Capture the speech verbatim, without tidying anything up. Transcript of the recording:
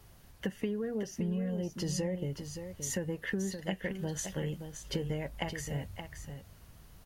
The freeway was the nearly was deserted, deserted, so they cruised so they effortlessly, effortlessly to their exit. To their exit.